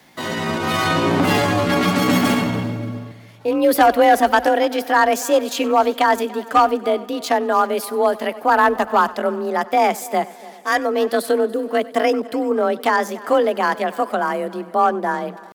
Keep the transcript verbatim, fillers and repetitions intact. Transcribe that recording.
Il New South Wales ha fatto registrare sedici nuovi casi di covid diciannove su oltre quarantaquattromila test. Al momento sono dunque trentuno i casi collegati al focolaio di Bondi.